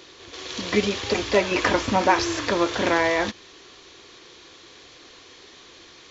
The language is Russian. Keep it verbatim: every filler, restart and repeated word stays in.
Гриб-трутовик Краснодарского края.